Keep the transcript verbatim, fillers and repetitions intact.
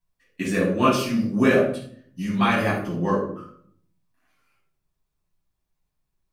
is that once you whipped, you might have to work.